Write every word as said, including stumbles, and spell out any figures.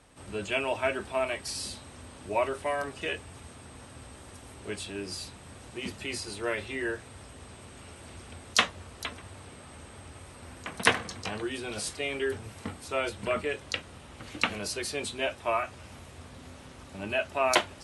the General Hydroponics water farm kit, which is these pieces right here. And we're using a standard sized bucket and a six inch net pot. And the net pot